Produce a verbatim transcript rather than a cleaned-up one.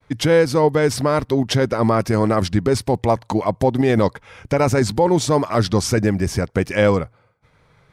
ČSOB Smart účet a máte ho navždy bez poplatku a podmienok. Teraz aj s bonusom až do sedemdesiatpäť eur.